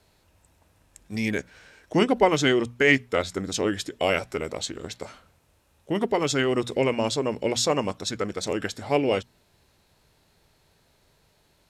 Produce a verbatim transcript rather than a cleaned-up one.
niin kuinka paljon sä joudut peittää sitä, mitä sä oikeasti ajattelet asioista? Kuinka paljon sä joudut olemaan, olla sanomatta sitä, mitä sä oikeasti haluaisit?